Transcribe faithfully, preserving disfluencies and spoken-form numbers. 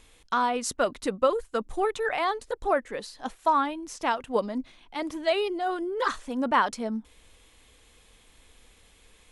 I spoke to both the porter and the portress, a fine, stout woman, and they know nothing about him."